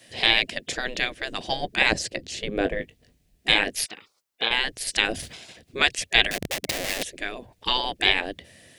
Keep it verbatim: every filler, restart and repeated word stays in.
Hag had turned over the whole basket, she muttered. Bad stuff, bad stuff. Much better than years ago. All bad.